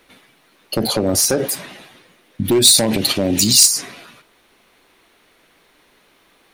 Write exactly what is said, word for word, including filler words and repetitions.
quatre-vingt-sept deux cent quatre-vingt-dix